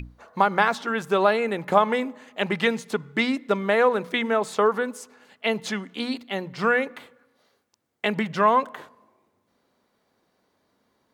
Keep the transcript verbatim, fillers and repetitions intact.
My master is delaying in coming, and begins to beat the male and female servants, and to eat and drink and be drunk.